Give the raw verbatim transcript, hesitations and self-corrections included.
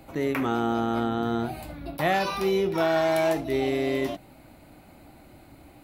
Fatimah. Happy birthday